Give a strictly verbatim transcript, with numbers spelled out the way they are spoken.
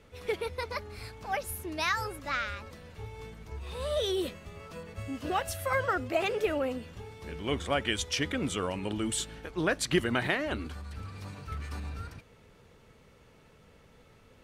Or smells bad. Hey! What's Farmer Ben doing? It looks like his chickens are on the loose. Let's give him a hand.